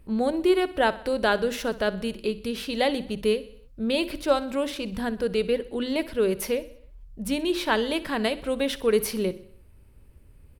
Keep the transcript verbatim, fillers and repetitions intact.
মন্দিরে প্রাপ্ত দ্বাদশ শতাব্দীর একটি শিলালিপিতে মেঘচন্দ্র সিদ্ধান্তদেবের উল্লেখ রয়েছে, যিনি সাল্লেখানায় প্রবেশ করেছিলেন।